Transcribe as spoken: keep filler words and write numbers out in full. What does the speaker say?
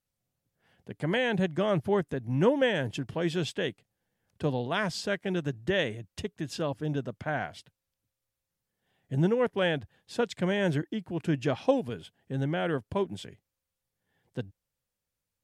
The command had gone forth that no man should place a stake till the last second of the day had ticked itself into the past. In the Northland, such commands are equal to Jehovah's in the matter of potency. The